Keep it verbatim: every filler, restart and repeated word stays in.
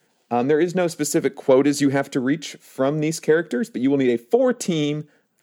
Um, there is no specific quotas you have to reach from these characters, but you will need a four-team